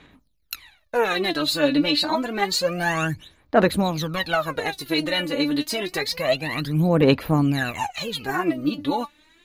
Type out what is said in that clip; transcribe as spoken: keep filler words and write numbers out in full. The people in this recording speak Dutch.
Uh, net als uh, de meeste andere mensen, uh, dat ik 's morgens op bed lag en bij R T V Drenthe even de teletext kijken. En toen hoorde ik van, uh, hij is banen niet door.